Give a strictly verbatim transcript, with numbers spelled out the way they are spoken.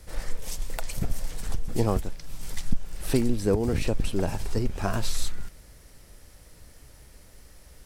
you know, the fields, the ownerships left, they pass